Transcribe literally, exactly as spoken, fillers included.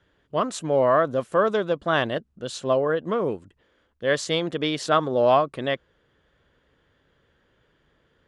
Once more, the further the planet, the slower it moved. There seemed to be some law connected